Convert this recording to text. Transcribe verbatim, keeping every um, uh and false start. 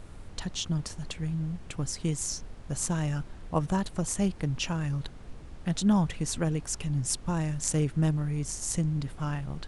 Touch not that ring, 'twas his, the sire of that forsaken child, and naught his relics can inspire save memories sin defiled.